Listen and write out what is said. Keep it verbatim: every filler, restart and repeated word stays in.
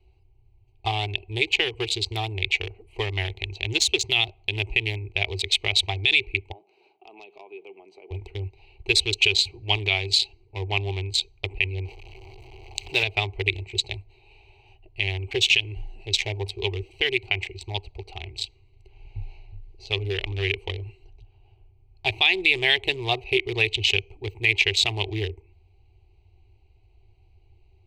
on nature versus non-nature for Americans. And this was not an opinion that was expressed by many people, unlike all the other ones I went through. This was just one guy's or one woman's opinion that I found pretty interesting. And Christian has traveled to over thirty countries multiple times. So here, I'm going to read it for you. I find the American love-hate relationship with nature somewhat weird.